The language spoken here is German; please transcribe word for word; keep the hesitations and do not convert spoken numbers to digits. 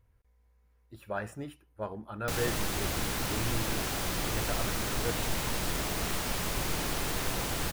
Ich weiß nicht, warum Annabel in ihrem Video hätte alles gelöscht.